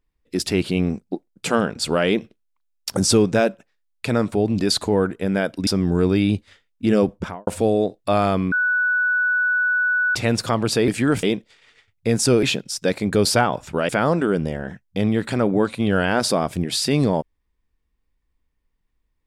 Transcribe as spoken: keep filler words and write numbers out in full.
is taking turns, right? And so that can unfold in Discord, and that leads some really, you know, powerful, um, tense conversation. If you're a fate, and so that can go south, right? Founder in there, and you're kind of working your ass off, and you're seeing all